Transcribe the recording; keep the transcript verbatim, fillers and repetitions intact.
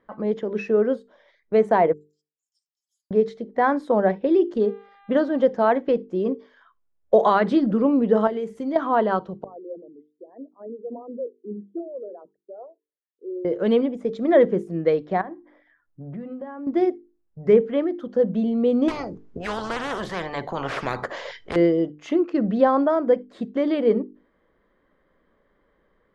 yapmaya çalışıyoruz vesaire. Geçtikten sonra hele ki biraz önce tarif ettiğin o acil durum müdahalesini hala toparlayamamışken, aynı zamanda ülke olarak da e, önemli bir seçimin arifesindeyken gündemde depremi tutabilmenin yolları üzerine konuşmak. E, çünkü bir yandan da kitlelerin